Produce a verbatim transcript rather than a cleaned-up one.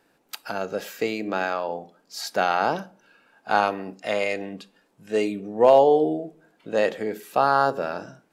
uh, the female star, um, and the role that her father